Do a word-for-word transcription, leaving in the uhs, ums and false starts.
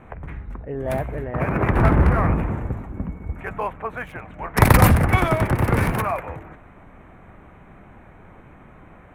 ไอ้แรดไอ้แรด Get those positions. We're being done. Bravo.